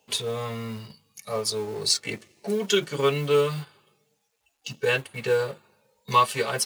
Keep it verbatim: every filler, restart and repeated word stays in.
Und, ähm, also es gibt gute Gründe, die Band wieder mal für eins